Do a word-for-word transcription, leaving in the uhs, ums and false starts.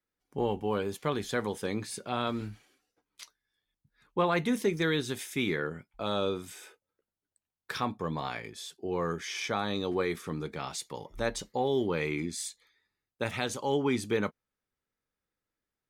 Oh boy, there's probably several things. Um, well, I do think there is a fear of compromise or shying away from the gospel. That's always, that has always been a